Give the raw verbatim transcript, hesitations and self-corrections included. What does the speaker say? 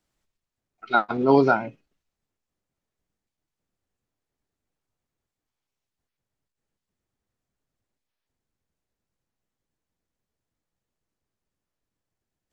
làm lâu dài.